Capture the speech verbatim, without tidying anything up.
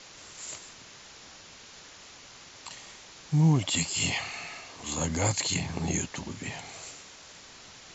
мультики загадки на ютубе